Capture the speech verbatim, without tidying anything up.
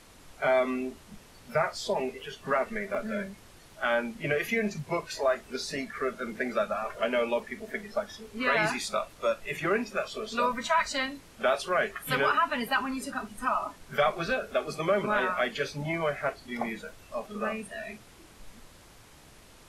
Um, that song, it just grabbed me that day. Mm. And, you know, if you're into books like The Secret and things like that, I know a lot of people think it's like some yeah. crazy stuff, but if you're into that sort of stuff... Law of Attraction. That's right. So you what know, happened? Is that when you took up guitar? That was it. That was the moment. Wow. I, I just knew I had to do music after Amazing. that. Amazing.